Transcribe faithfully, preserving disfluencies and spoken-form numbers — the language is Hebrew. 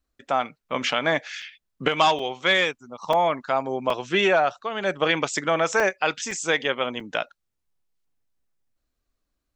איתן, לא משנה, במה הוא עובד, נכון, כמה הוא מרוויח, כל מיני דברים בסגנון הזה, על בסיס זה גבר נמדד.